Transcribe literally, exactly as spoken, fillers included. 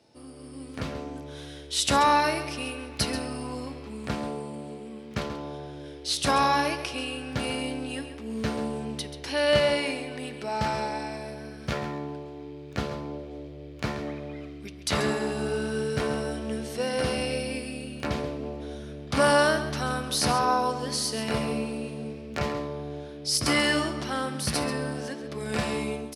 Striking to a wound, striking in your wound to pay me back. Return of aid, blood pumps all the same, still pumps to the brain.